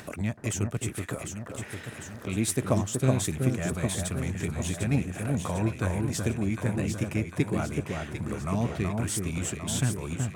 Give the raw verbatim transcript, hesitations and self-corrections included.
e sul Pacifico. L'East Coast significava essenzialmente musica nera, raccolta e distribuita da etichette quali Blue Note, Prestige e Savoy.